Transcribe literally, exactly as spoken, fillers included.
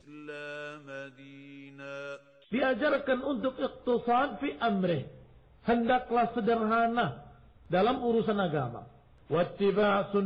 Diajarkan untuk iqtisad fi amrih, hendaklah sederhana dalam urusan agama. Wattiba'